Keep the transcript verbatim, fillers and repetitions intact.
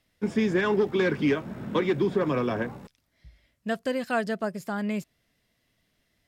हैं उनको क्लियर किया और ये दूसरा मरहला है। दफ्तर ख़ारजा पाकिस्तान ने